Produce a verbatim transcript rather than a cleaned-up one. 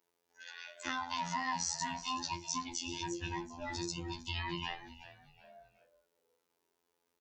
Founding faster activity has been reported in the area.